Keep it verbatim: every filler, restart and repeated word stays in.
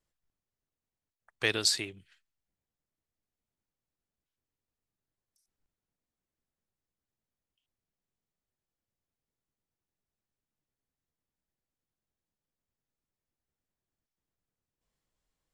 Pero sí,